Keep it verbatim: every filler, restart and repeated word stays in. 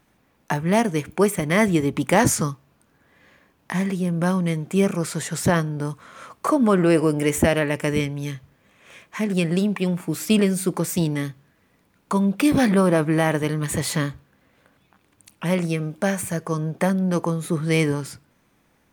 ¿Hablar después a nadie de Picasso? Alguien va a un entierro sollozando. ¿Cómo luego ingresar a la academia? Alguien limpia un fusil en su cocina. ¿Con qué valor hablar del más allá? Alguien pasa contando con sus dedos.